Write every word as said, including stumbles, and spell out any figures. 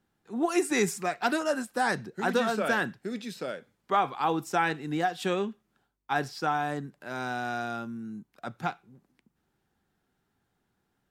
What is this? Like, I don't understand. I don't understand. Sign? Who would you sign? Bruv, I would sign Iniacho. I'd sign um, a pa-